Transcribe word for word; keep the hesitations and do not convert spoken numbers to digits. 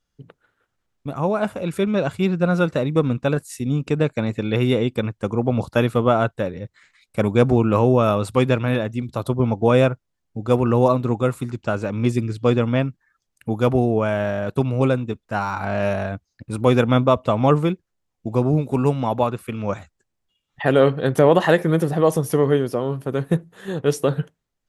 ما هو أخ... الفيلم الأخير ده نزل تقريبا من ثلاث سنين كده، كانت اللي هي إيه، كانت تجربة مختلفة بقى التق- كانوا جابوا اللي هو سبايدر مان القديم بتاع توبي ماجواير، وجابوا اللي هو أندرو جارفيلد بتاع ذا أميزنج سبايدر مان، وجابوا آه... توم هولاند بتاع آه... سبايدر مان بقى بتاع مارفل، وجابوهم كلهم مع بعض في فيلم واحد. حلو أوي. انت واضح عليك ان انت بتحب اصلا السوبر هيروز عموما، فده قشطه.